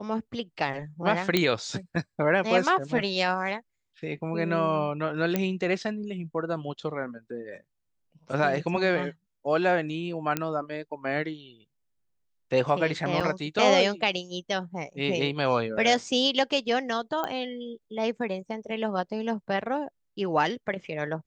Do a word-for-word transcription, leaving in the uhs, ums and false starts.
¿cómo explicar, Más verdad? fríos, ¿verdad? Puede Es más ser, más. frío, ¿verdad? Sí, como que Y no, no, no les interesa ni les importa mucho realmente. O sea, es sí, como son que, más, hola, vení, humano, dame de comer y te dejo sí, te acariciarme un doy un, te ratito doy un y, cariñito, je, y, sí. y me voy, Pero ¿verdad? sí, lo que yo noto en la diferencia entre los gatos y los perros, igual prefiero los